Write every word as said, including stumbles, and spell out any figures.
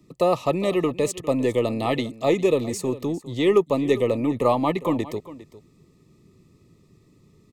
ಭಾರತ ಹನ್ನೆರಡು ಟೆಸ್ಟ್ ಪಂದ್ಯಗಳನ್ನಾಡಿ ಐದರಲ್ಲಿ ಸೋತು ಏಳು ಪಂದ್ಯಗಳನ್ನು ಡ್ರಾ ಮಾಡಿಕೊಂಡಿತು.